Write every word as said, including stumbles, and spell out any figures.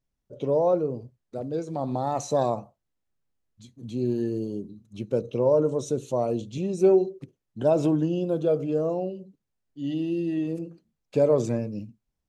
Petróleo, da mesma massa de, de, de petróleo, você faz diesel, gasolina de avião e querosene.